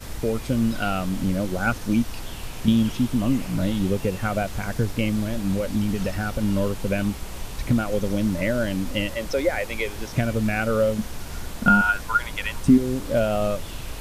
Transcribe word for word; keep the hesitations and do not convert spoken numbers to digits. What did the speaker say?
fortune, um, you know, last week being chief among them, right? You look at how that Packers game went and what needed to happen in order for them to come out with a win there. And, and, and so, yeah, I think it's just kind of a matter of, uh, as we're going to get into, uh,